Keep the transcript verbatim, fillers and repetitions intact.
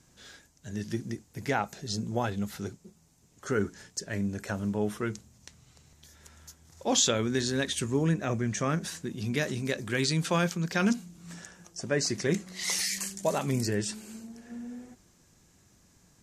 and the, the, the gap isn't wide enough for the crew to aim the cannonball through. Also, there's an extra rule in Albion Triumph that you can get. You can get grazing fire from the cannon. So basically, what that means is